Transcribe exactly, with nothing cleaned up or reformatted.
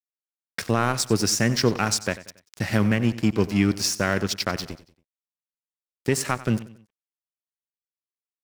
Class was a central aspect to how many people viewed the Stardust tragedy. This happened